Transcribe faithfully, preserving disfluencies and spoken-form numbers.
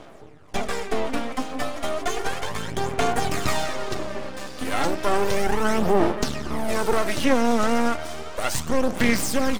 Κι αν τα όνειρά μου μια βραδιά τα σκορπίσαν